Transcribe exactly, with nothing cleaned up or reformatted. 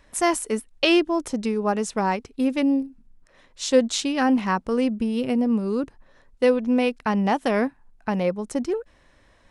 princess is able to do what is right, even should she unhappily be in a mood that would make another unable to do it.